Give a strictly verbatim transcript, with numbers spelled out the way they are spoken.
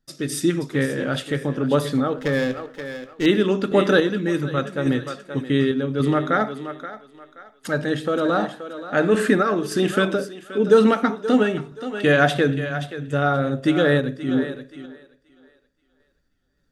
específico, que é, acho que é contra o boss final, que é ele luta contra ele mesmo, praticamente, porque ele é o Deus Macaco. Aí tem a história lá. Aí no final você enfrenta o Deus Macaco também, que é, acho que é, acho que é da antiga era. Que,